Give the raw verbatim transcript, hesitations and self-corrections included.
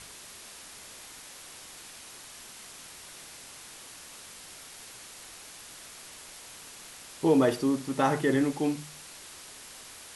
Pô, mas tu, tu tava querendo com